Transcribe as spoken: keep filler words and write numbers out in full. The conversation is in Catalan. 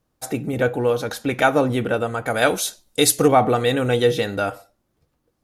Càstig miraculós explicada al Llibre de Macabeus és probablement una llegenda.